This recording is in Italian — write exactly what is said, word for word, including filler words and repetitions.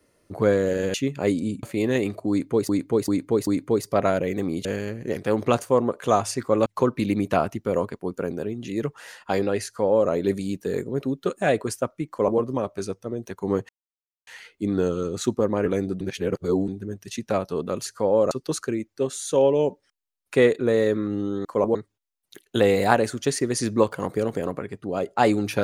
Comunque hai fine in cui puoi puoi puoi puoi puoi puoi sparare ai nemici. E niente, è un platform classico alla colpi limitati però che puoi prendere in giro. Hai un high score, hai le vite, come tutto, e hai questa piccola world map esattamente come in uh, Super Mario Land evidentemente citato dal score sottoscritto, solo che le, mh, con la, le aree successive si sbloccano piano piano perché tu hai, hai un certo